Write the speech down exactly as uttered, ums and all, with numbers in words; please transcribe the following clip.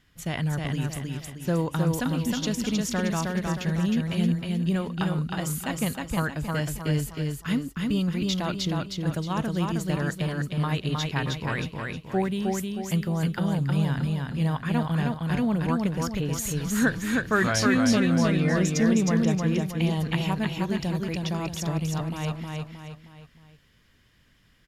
and our beliefs. So um, somebody who's just getting started off with their journey, and, and you know, um, a second part of this is, is I'm being reached out to with a lot of ladies that are in my age category, forties, and going, oh man, you know, I don't want to, I don't want to work at this pace for, for right, too right, many right, more right, years, right, too many more decades, and I haven't really done a great job starting out my